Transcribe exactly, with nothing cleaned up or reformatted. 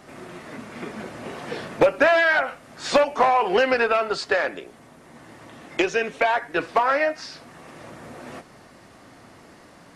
But their so-called limited understanding is in fact defiance